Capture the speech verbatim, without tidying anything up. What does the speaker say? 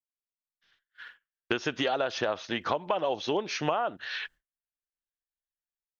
Das sind die Allerschärfsten. Wie kommt man auf so 'n Schmarrn?